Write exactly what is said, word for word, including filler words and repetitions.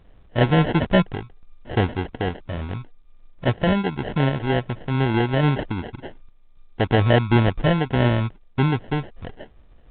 As I suspected, says this correspondent, I found that the slant was a familiar land species, but there had been a pelican in the first place.